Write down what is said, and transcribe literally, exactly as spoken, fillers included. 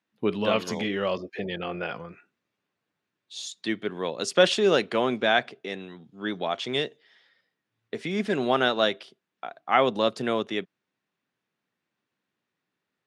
Would love Dumb to rule. get your all's opinion on that one. Stupid rule, especially like going back and rewatching it. If you even want to, like, I, I would love to know what the